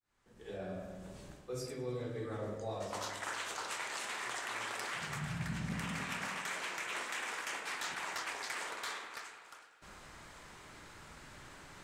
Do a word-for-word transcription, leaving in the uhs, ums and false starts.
Yeah. Let's give Logan a big round of applause.